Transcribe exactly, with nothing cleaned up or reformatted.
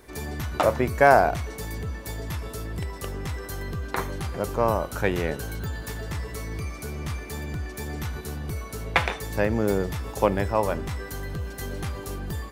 ปาปริก้าแล้วก็คาเยนใช้มือคนให้เข้ากัน